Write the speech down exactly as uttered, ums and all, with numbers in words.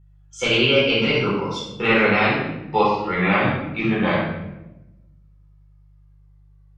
Se divide en tres grupos: pre-renal, post-renal y renal.